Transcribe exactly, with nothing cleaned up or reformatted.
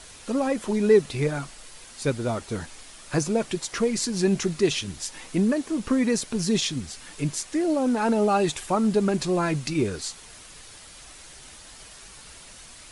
"The life we lived here," said the doctor, "has left its traces in traditions, in mental predispositions, in still unanalyzed fundamental ideas.